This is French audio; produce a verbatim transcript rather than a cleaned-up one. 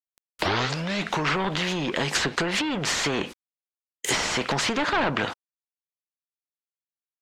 Vous revenez qu'aujourd'hui, avec ce Covid, c'est, c'est considérable.